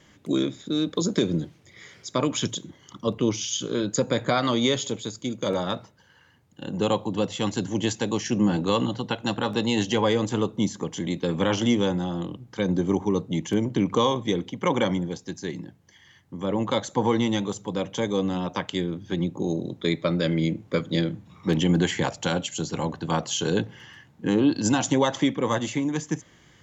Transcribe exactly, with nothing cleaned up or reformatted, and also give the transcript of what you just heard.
wpływ pozytywny z paru przyczyn. Otóż C P K no jeszcze przez kilka lat do roku dwa tysiące dwudziestego siódmego, no to tak naprawdę nie jest działające lotnisko, czyli te wrażliwe na trendy w ruchu lotniczym, tylko wielki program inwestycyjny. W warunkach spowolnienia gospodarczego, na takie w wyniku tej pandemii pewnie będziemy doświadczać przez rok, dwa, trzy, znacznie łatwiej prowadzi się inwestycje.